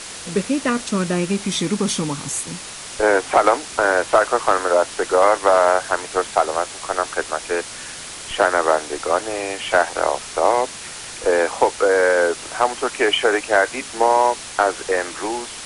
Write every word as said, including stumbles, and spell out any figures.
بخیر، در چهار دقیقه پیش رو با شما هستیم. سلام سرکار خانم رستگار و همینطور سلامت میکنم خدمت شنوندگان شهر آفتاب. خب همونطور که اشاره کردید ما از امروز